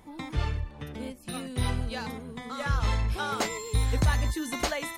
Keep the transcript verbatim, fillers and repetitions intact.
with you. Yo, yo, uh, if I could choose a place